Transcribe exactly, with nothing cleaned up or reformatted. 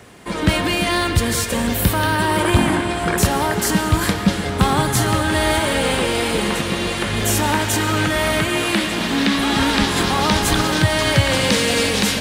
Maybe I'm just done fighting. It's all too, all too late. It's all too late.